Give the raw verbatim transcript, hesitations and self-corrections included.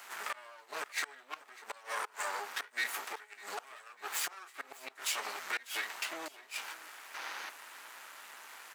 Uh, let's show you a little bit about our, our technique for putting it in wire, but first we want to look at some of the basic tools